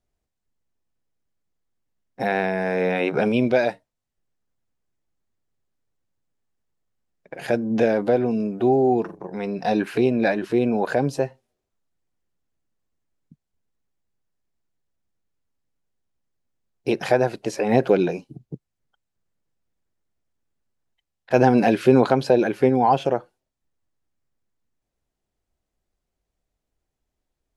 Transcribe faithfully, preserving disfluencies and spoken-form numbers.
آه يبقى مين بقى؟ خد بالون دور من ألفين ل ألفين وخمسة. إيه، خدها في التسعينات ولا ايه؟ خدها من ألفين وخمسة ل ألفين وعشرة.